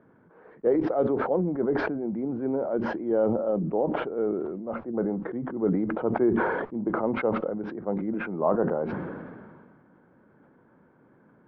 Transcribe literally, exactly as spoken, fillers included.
Er ist also Fronten gewechselt in dem Sinne, als er äh, dort, äh, nachdem er den Krieg überlebt hatte, in Bekanntschaft eines evangelischen Lagergeistes